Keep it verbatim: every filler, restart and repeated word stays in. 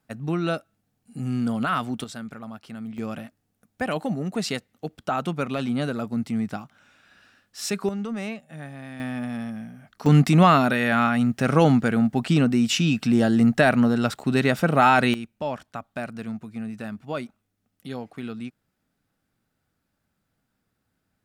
Red Bull non ha avuto sempre la macchina migliore, però comunque si è optato per la linea della continuità. Secondo me eh, continuare a interrompere un pochino dei cicli all'interno della scuderia Ferrari porta a perdere un pochino di tempo. Poi io qui lo dico